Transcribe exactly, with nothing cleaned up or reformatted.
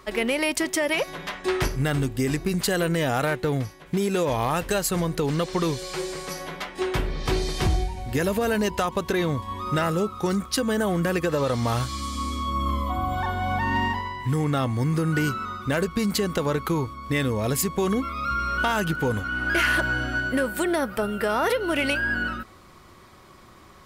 అగనే లేచొచ్చారే. నన్ను గెలిపించాలనే ఆరాటం నీలో ఆకాశమంత ఉన్నప్పుడు గెలవాలనే తాపత్రయం నాలో కొంచెమైనా ఉండాలి కదవరమ్మా. నువ్వు నా ముందుండి నడిపించేంత వరకు నేను అలసిపోను, ఆగిపోను. నువ్వు నా బంగారు మురళి.